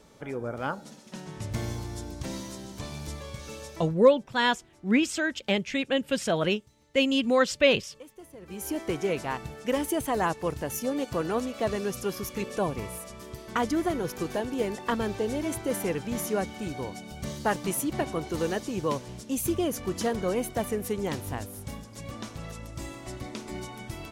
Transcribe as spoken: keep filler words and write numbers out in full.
¿verdad? A world-class research and treatment facility. They need more space. Este servicio te llega gracias a la aportación económica de nuestros suscriptores. Ayúdanos tú también a mantener este servicio activo. Participa con tu donativo y sigue escuchando estas enseñanzas.